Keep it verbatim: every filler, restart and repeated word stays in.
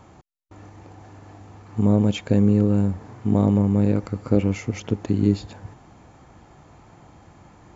мамочка милая, мама моя, как хорошо что ты есть.